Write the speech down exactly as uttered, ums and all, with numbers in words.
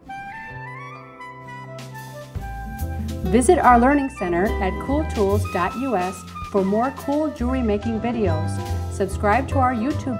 Visit our Learning Center at cool tools dot U S for more cool jewelry making videos. Subscribe to our YouTube